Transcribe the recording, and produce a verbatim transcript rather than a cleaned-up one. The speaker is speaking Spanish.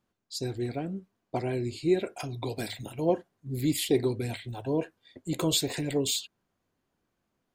Servirán para elegir al gobernador, vicegobernador y consejeros.